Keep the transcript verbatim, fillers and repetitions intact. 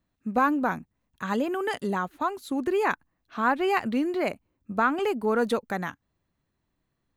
ᱵᱟᱝ ᱵᱟᱝ! ᱟᱞᱮ ᱱᱩᱱᱟᱹᱜ ᱞᱟᱯᱷᱟᱝ ᱥᱩᱫ ᱨᱮᱭᱟᱜ ᱦᱟᱨ ᱨᱮᱭᱟᱜ ᱨᱤᱱ ᱨᱮ ᱵᱟᱝ ᱞᱮ ᱜᱚᱨᱚᱡᱚᱜ ᱠᱟᱱᱟ !